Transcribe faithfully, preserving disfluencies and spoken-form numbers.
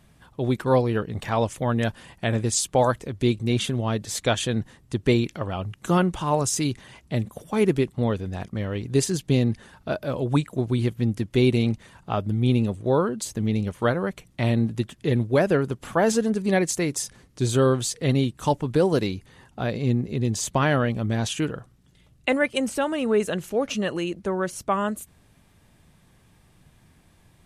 a week earlier in California, and it has sparked a big nationwide discussion, debate around gun policy, and quite a bit more than that, Mary. This has been a, a week where we have been debating uh, the meaning of words, the meaning of rhetoric, and the, and whether the President of the United States deserves any culpability uh, in, in inspiring a mass shooter. And, Rick, in so many ways, unfortunately, the response